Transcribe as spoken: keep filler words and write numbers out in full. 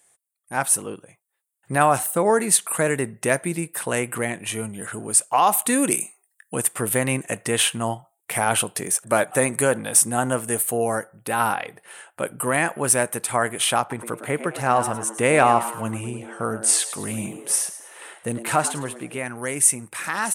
Absolutely. Now, authorities credited Deputy Clay Grant Junior, who was off duty, with preventing additional casualties. But thank goodness, none of the four died. But Grant was at the Target shopping for paper towels on his day off when he heard screams. Then customers began racing past